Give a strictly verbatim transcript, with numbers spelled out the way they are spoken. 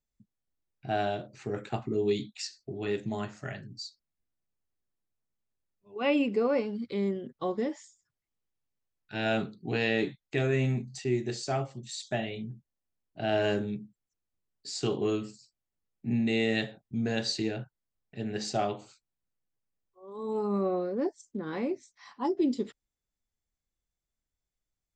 uh, for a couple of weeks with my friends. Where are you going in August? Um, we're going to the south of Spain, um, sort of near Murcia in the south. Oh, that's nice. I've been to